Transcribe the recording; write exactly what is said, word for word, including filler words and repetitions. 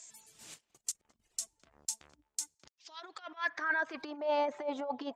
फारुखाबाद थाना सिटी में एसएचओ की